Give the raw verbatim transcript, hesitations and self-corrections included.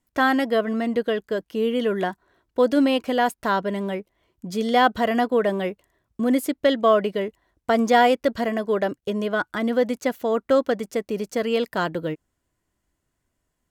സംസ്ഥാന ഗവണ്മെന്റുകൾക്ക് കീഴിലുള്ള പൊതുമേഖലാ സ്ഥാപനങ്ങൾ, ജില്ലാ ഭരണകൂടങ്ങൾ, മുനിസിപ്പൽ ബോഡികൾ, പഞ്ചായത്ത് ഭരണകൂടം എന്നിവ അനുവദിച്ച ഫോട്ടോ പതിച്ച തിരിച്ചറിയൽ കാർഡുകൾ